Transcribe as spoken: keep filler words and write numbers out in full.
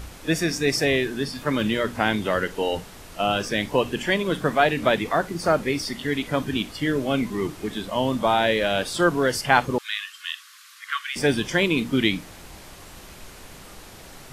This is, they say, this is from a New York Times article uh, saying, quote, the training was provided by the Arkansas-based security company Tier one Group, which is owned by uh, Cerberus Capital Management. The company says the training, including